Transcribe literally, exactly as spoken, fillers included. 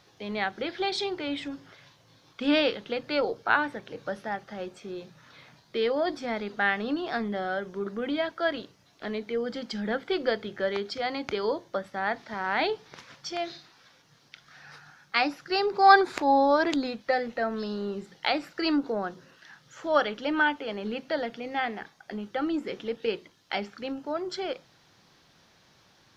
તેને આપણે ફ્લેશિંગ કહીશું. ધ્યેય એટલે તેઓ, પાસ એટલે પસાર થાય છે. તેઓ જ્યારે પાણીની અંદર બુડબુડિયા કરી અને તેઓ જે ઝડપથી ગતિ કરે છે અને તેઓ પસાર થાય છે. આઈસ્ક્રીમ કોન ફોર લિટલ ટમીઝ. આઈસ્ક્રીમ કોન ફોર એટલે માટે અને લિટલ એટલે નાના અને ટમીઝ એટલે પેટ. આઈસ્ક્રીમ કોન છે